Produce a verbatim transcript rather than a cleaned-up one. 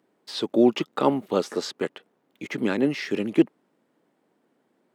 school چھ کم فٲصلس پیٹھ ، یہ چھ میانین شرین کیُتھ